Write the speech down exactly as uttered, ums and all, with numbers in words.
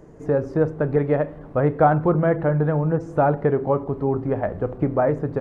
Celsius तक गिर गया है। वहीं कानपुर में ठंड ने उन्नीस साल के रिकॉर्ड को तोड़ दिया है, जबकि बाईस